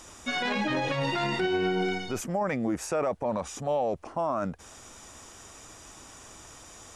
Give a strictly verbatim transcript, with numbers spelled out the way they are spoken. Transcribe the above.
This morning we've set up on a small pond.